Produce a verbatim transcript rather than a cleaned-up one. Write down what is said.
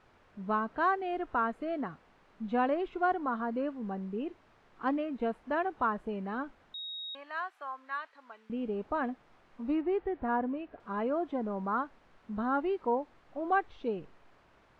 વાંકાનેર પાસેના જળેશ્વર મહાદેવ મંદિર અને જસદણ પાસેના પહેલા સોમનાથ મંદિરે પણ વિવિધ ધાર્મિક આયોજનોમાં ભાવિકો ઉમટશે.